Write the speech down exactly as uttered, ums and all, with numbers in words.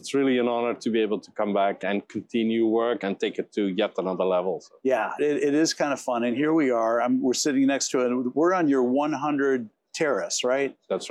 It's really an honor to be able to come back and continue work and take it to yet another level. So. Yeah, it, it is kind of fun. And here we are. I'm, we're sitting next to it. We're on your one hundred terrace, right? That's right.